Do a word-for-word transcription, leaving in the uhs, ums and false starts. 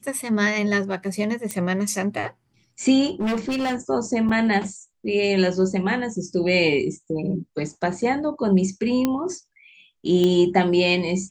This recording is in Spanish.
esta semana en las vacaciones de Semana Santa? Sí, me fui las dos semanas. Y en las dos semanas estuve, este, pues, paseando con mis primos y también,